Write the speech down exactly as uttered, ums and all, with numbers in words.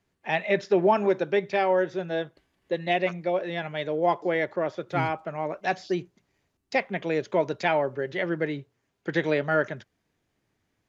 And it's the one with the big towers and the, the netting, go, you know, I mean, the walkway across the top and all that. That's the, technically it's called the Tower Bridge. Everybody, particularly Americans,